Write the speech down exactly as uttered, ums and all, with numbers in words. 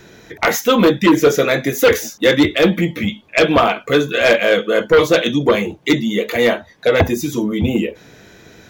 I still maintain since ninety-six. Yeah, the M P P, Emma, President, uh, uh, Professor Edubain, Eddie Kanya, ninety-six or we need.